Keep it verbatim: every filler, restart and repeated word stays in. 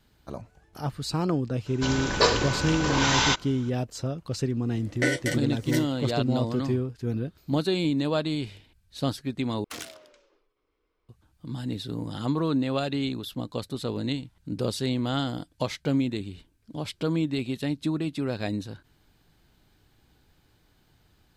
आफू सानो हुँदाखेरि दसैँ मनाएको केही याद छ? कसरी मनाइन्थ्यो त्यो बेला? किन याद नहुनु थियो त्यो भनेर? म चाहिँ नेवारी संस्कृतिमा मानिसु। हाम्रो नेवारी उसमा कस्तो छ भने दसैँमा अष्टमीदेखि अष्टमीदेखि चाहिँ चिउरै चिउरा खाइन्छ।